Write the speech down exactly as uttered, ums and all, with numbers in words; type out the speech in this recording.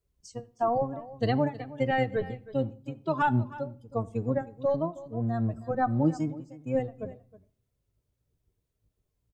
esta obra, tenemos una cartera de proyectos en distintos ámbitos que configuran todos una mejora muy significativa del programa.